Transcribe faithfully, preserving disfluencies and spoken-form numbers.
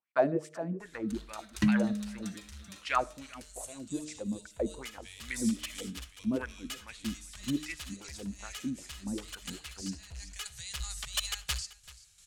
Palestine ꯂꯩꯔꯤꯕ ꯑꯔꯥꯕꯁꯤꯡꯒꯤ ꯖꯥꯇꯤ ꯈꯣꯡꯖꯦꯜꯒꯤꯗꯃꯛ ꯑꯩꯈꯣꯏꯅ ꯃꯤꯅꯨꯡꯁꯤ ꯂꯩ ꯃꯔꯝꯗꯤ ꯃꯁꯤ ꯕ꯭ꯔꯤꯇꯤꯁ ꯂꯣꯏꯂꯝ ꯆꯥꯁꯤꯡꯒꯤ ꯃꯥꯌꯣꯛꯇ ꯂꯥꯛꯄꯅꯤ꯫